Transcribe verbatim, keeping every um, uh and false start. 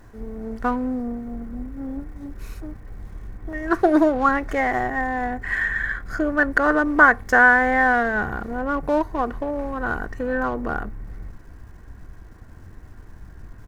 ต้องไม่รู้ว่าแกคือมันก็ลำบากใจอ่ะแล้วเราก็ขอโทษอ่ะที่เราแบบ